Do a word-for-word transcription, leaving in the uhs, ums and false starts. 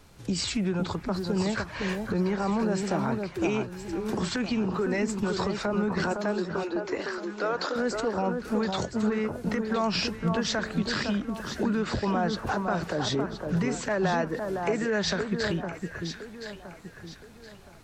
issu de notre partenaire, le Miramonde Astarac. Et pour ceux qui nous connaissent, notre fameux gratin de pommes de terre. Dans notre restaurant, vous pouvez trouver des planches de charcuterie ou de fromage à partager, des salades et de la charcuterie.